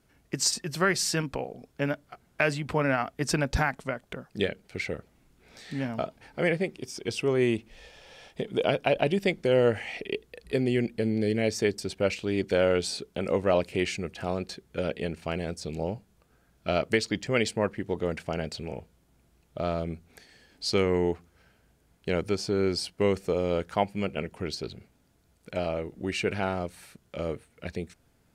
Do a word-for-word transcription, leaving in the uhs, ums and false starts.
it's it's very simple. And as you pointed out, it's an attack vector. Yeah, for sure. Yeah. Uh, I mean, I think it's it's really. I, I do think there, in the in the United States especially, there's an overallocation of talent uh, in finance and law. Uh, basically, too many smart people go into finance and law. Um, so, you know, this is both a compliment and a criticism. Uh, we should have, uh, I think,